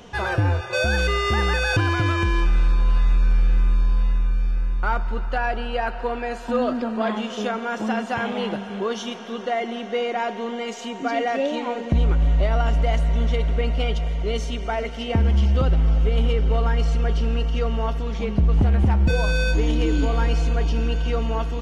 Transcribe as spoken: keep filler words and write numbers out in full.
parado. A putaria começou, pode chamar essas amigas. Hoje tudo é liberado nesse baile aqui no clima. Elas descem de um jeito bem quente, nesse baile aqui a noite toda. Vem rebolar em cima de mim que eu mostro o jeito que eu sou nessa porra. Vem rebolar em cima de mim que eu mostro